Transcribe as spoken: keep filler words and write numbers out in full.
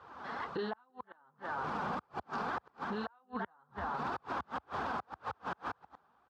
Laura, Laura.